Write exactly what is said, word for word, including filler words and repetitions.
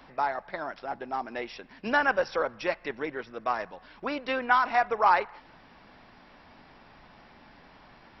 by our parents and our denomination. None of us are objective readers of the Bible. We do not have the right